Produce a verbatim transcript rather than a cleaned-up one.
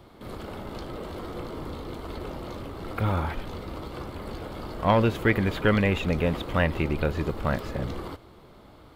God. All this freaking discrimination against Planty because he's a plant sim.